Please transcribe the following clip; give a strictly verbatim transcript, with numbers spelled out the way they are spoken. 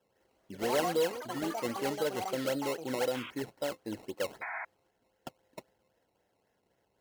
Y llegando, Lee encuentra que están dando una gran fiesta en su casa.